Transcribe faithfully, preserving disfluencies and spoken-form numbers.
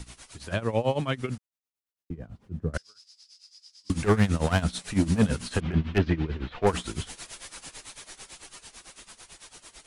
Is that all, my good? He asked the driver, who during the last few minutes had been busy with his horses.